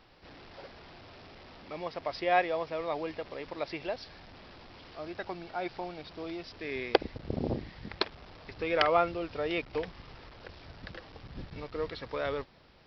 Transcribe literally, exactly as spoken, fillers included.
Vamos a pasear y vamos a dar una vuelta por ahí por las islas. Ahorita con mi iPhone estoy este estoy grabando el trayecto. No creo que se pueda ver